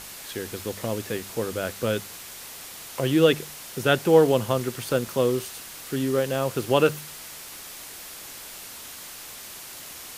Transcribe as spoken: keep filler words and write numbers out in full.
here because they'll probably take a quarterback. But are you like, is that door one hundred percent closed for you right now? Because what if